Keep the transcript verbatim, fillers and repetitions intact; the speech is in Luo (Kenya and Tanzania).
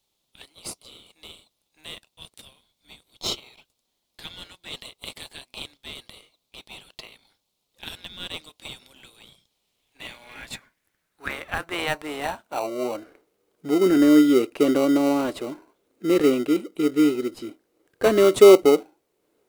Anyis ji ni ne otho mi ochier. Kamano bende e kaka gin bende gibiro timo. An ema ringo piyo moloyi, ne owacho. We adhi adhiya awuon. Bugno ne oyie kendo nowacho ni ringi idhi ir ji. Kane ochopo